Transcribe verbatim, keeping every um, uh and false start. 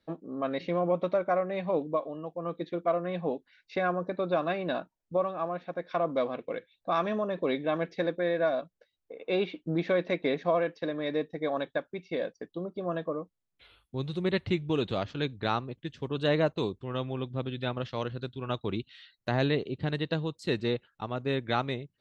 মানে সীমাবদ্ধতার কারণেই হোক বা অন্য কোনো কিছুর কারণেই হোক, সে আমাকে তো জানাই না, বরং আমার সাথে খারাপ ব্যবহার করে। তো আমি মনে করি গ্রামের ছেলেপেলেরা এই বিষয় থেকে শহরের ছেলে মেয়েদের থেকে অনেকটা পিছিয়ে আছে। তুমি কি মনে করো? বন্ধু, তুমি এটা ঠিক বলেছো। আসলে গ্রাম একটি ছোট জায়গা, তো তুলনামূলকভাবে যদি আমরা শহরের সাথে তুলনা করি, তাহলে এখানে যেটা হচ্ছে যে আমাদের গ্রামে